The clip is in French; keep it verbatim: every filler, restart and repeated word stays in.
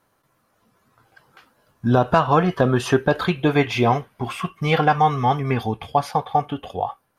La parole est à Monsieur Patrick Devedjian, pour soutenir l'amendement numéro trois cent trente-trois.